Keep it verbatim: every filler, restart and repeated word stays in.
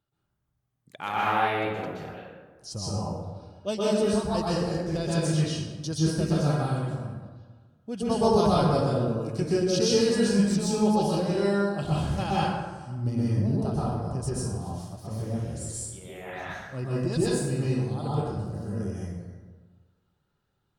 I don't have it. So, so like, like there's, I, I, I think that's, that's an issue. Just, just because I'm not inclined. Which, but we'll talk about that a little bit. Because the shaders and consumables like there, man, we'll talk about pissing off a fan base. Yeah. Like, like this made a lot of people very angry.